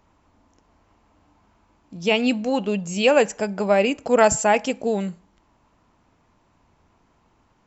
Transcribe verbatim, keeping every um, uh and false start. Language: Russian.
я не буду делать как говорит куросаки кун